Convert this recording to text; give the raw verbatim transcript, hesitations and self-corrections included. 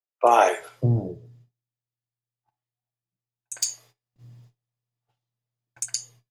Five. Mm.